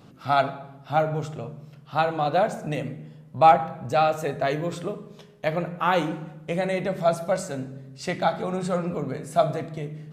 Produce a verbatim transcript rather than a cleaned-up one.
হার হার বসলো, হার mother's name, but যা আছে তাই বসলো। এখন আই এখানে এটা ফার্স্ট পার্সন, সে কাকে অনুসরণ করবে? সাবজেক্টকে।